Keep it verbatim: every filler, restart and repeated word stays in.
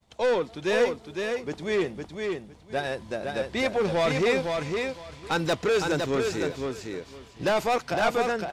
all today, all today between between the, the, the, the people who are here, who are here and the president, and the president was here. was here. لا فرق أبدا.